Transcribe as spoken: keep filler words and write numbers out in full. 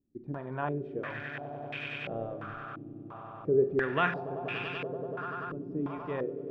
your ten ninety-nine show. Because um, if you're less, let's say you get